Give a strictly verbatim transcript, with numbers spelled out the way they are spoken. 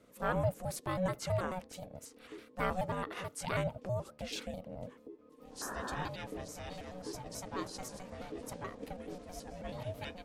Frauenfußball-Nationalteams. Darüber hat sie ein Buch geschrieben.